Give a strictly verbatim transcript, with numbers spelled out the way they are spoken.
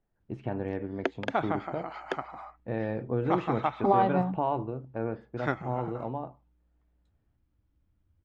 İskender yiyebilmek için kuyrukta. Ee, özlemişim açıkçası. Yani Vay be. biraz pahalı. Evet, biraz pahalı ama